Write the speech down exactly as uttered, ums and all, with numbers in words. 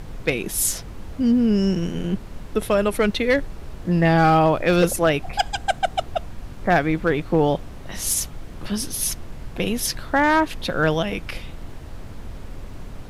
base. Hmm. The Final Frontier? No, it was like... that'd be pretty cool. Was it spacecraft or like...